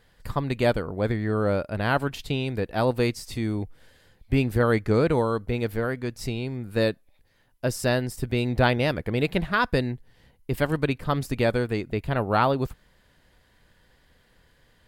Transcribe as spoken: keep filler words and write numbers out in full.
come together, whether you're a, an average team that elevates to being very good or being a very good team that ascends to being dynamic. I mean, it can happen if everybody comes together, they, they kind of rally with